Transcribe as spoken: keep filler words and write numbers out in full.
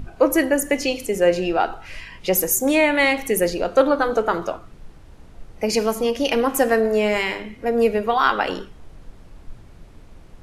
Pocit bezpečí chci zažívat, že se smějeme, chci zažívat tohle, tamto, tamto. Takže vlastně jaký emoce ve mně, ve mně vyvolávají?